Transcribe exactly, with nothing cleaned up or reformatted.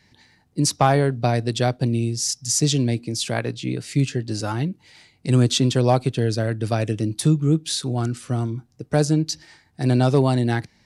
inspired by the Japanese decision-making strategy of future design, in which interlocutors are divided in two groups, one from the present and another one in act